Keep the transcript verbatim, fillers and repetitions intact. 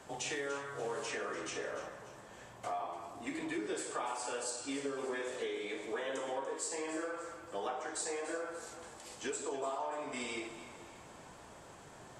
chair or a cherry chair. Um, you can do this process either with a random orbit sander, electric sander, just allowing the